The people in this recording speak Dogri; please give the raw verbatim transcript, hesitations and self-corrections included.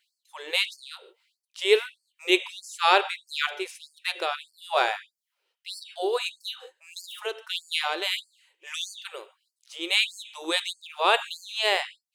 खु'ल्लने च चिर निग्घ विद्यार्थी संघ दे कारण होआ ऐ ते ओह् इक नफरत करने आह्ले लोक न जि'नें गी दुएं दी परवाह् नेईं ऐ।